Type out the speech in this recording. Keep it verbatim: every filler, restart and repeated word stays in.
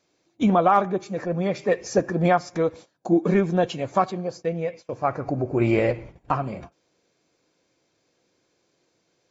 Inima largă, cine cârmuiește, să cârmuiască cu râvnă, cine face miastenie, să o facă cu bucurie. Amen.